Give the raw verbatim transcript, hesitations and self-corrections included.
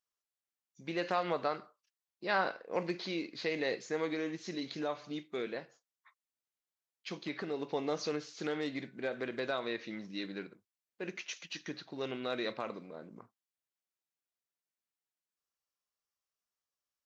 bilet almadan ya oradaki şeyle sinema görevlisiyle iki laflayıp böyle çok yakın olup ondan sonra sinemaya girip biraz böyle bedavaya film izleyebilirdim. Böyle küçük küçük kötü kullanımlar yapardım galiba.